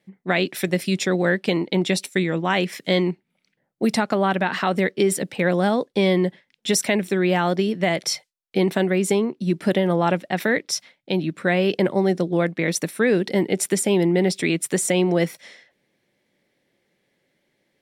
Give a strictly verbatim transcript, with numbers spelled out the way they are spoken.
right, for the future work and, and just for your life. And we talk a lot about how there is a parallel in just kind of the reality that in fundraising, you put in a lot of effort and you pray and only the Lord bears the fruit. And it's the same in ministry. It's the same with